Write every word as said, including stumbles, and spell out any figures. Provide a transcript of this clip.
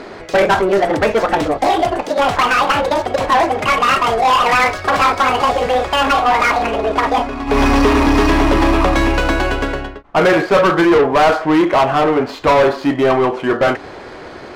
We're adopting news as an abrasive or cutting through. The distance to T V is quite high, and begins to decompose and become gas by the year at around one thousand four hundred seventy degrees Fahrenheit or about eight hundred degrees Celsius. I made a separate video last week on how to install a C B M wheel to your bench.